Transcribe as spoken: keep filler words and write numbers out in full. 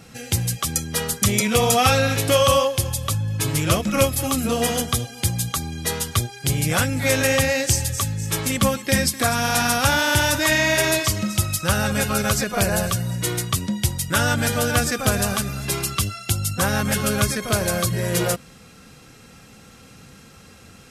Ni lo alto, ni lo profundo, ni ángeles, ni potestades, nada me podrá separar, nada me podrá separar, nada me podrá separar de la